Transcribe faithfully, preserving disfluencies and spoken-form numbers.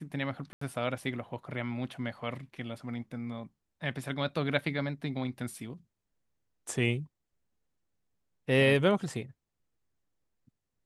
tenía mejor procesador, así que los juegos corrían mucho mejor que la Super Nintendo. En especial como esto gráficamente y como intensivo. Sí. Eh, vemos que sí.